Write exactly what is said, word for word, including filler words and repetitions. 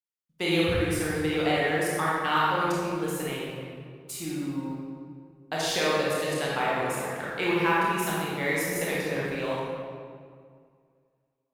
video producers, video editors are not going to be listening to a show that's just done by a voice actor. It would have to be something very specific to their field